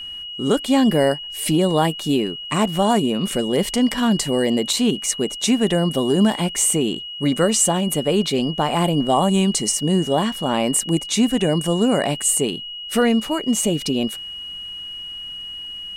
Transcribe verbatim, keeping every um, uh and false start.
Look younger, feel like you. Add volume for lift and contour in the cheeks with Juvederm Voluma X C. Reverse signs of aging by adding volume to smooth laugh lines with Juvederm Volure X C. For important safety information,